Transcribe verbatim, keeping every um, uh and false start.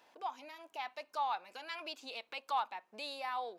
ก็บอกให้นั่งแก๊ปไปก่อนมันก็นั่ง บี ที เอส ไปก่อนแบบเดียว